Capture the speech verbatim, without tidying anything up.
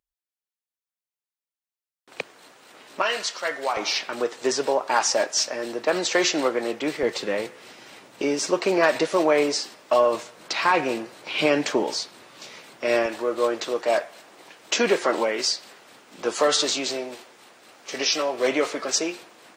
My name is Craig Weisch. I'm with Visible Assets, and the demonstration we're going to do here today is looking at different ways of tagging hand tools. And we're going to look at two different ways. The first is using traditional radio frequency